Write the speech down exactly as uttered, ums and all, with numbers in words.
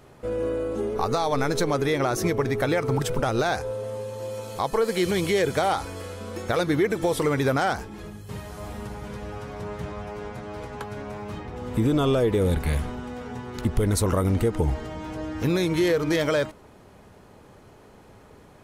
அதான் அவன் நினைச்ச மாதிரி எங்களை அசிங்கப்படுத்தி கல்யாணத்தை முடிச்சு போட்டான்ல. அப்புறம் இதுக்கு இன்னும் இங்கேயே இருக்கா? கிளம்பி வீட்டுக்கு போக சொல்ல வேண்டியதானே? இது நல்ல ஐடியாவா இருக்கு. இப்போ என்ன சொல்றாங்கன்னு கேட்போம். இன்னும் இங்கேயே இருந்து எங்களை